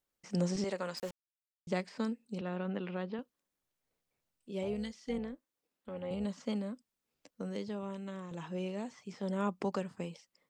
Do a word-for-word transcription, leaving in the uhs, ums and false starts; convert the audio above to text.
no sé si la conoces, Jackson y el ladrón del rayo. Y hay una escena, bueno, hay una escena donde ellos van a Las Vegas y sonaba Poker Face.